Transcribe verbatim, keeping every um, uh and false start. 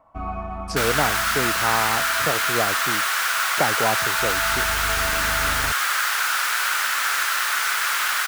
责难，所以他跳出来去概括承受一切。